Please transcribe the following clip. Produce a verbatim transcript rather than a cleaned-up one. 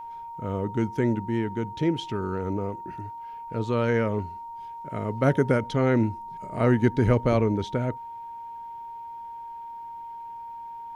a good thing to be a good Teamster. And uh, as I, uh, uh, back at that time, I would get to help out in the stack.